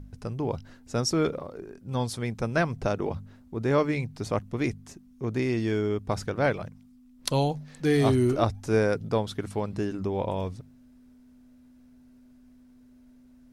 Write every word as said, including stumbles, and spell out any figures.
ändå. Sen så, någon som vi inte har nämnt här då, och det har vi inte svart på vitt, och det är ju Pascal Wehrlein. Ja, det är att, ju... Att eh, de skulle få en deal då av